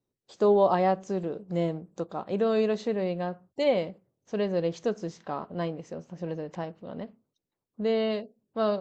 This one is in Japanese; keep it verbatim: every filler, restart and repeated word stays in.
人を操る念とか、いろいろ種類があって、それぞれ一つしかないんですよ。それぞれタイプがね。で、まあ、